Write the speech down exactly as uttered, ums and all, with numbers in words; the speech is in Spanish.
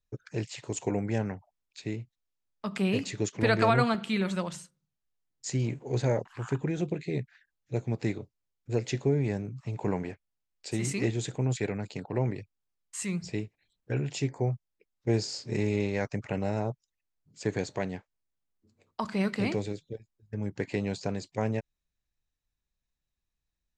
El chico es colombiano, ¿sí? Ok, El chico es pero colombiano. acabaron aquí los dos. Sí, o sea, fue fue curioso porque, o sea, como te digo, o sea, el chico vivía en, en Colombia, Sí, ¿sí? sí, Ellos se conocieron aquí en Colombia, sí. ¿sí? Pero el chico, pues, eh, a temprana edad se fue a España. Ok, ok. Entonces, pues, desde muy pequeño está en España.